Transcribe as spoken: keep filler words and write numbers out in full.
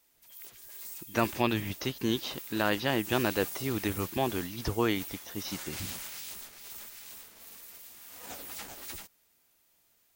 D'un point de vue technique, la rivière est bien adaptée au développement de l'hydroélectricité.